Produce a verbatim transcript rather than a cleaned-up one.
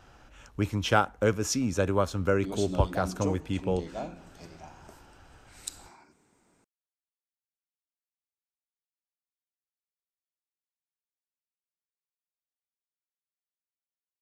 We can chat overseas. I do have some very cool podcasts coming with people.